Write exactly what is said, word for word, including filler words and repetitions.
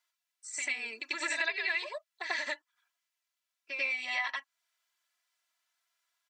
Sí. ¿Y pusiste lo que yo dije? Que ella